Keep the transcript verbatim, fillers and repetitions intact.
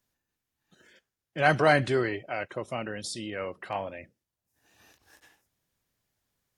And I'm Brian Dewey, uh, co-founder and C E O of Colony.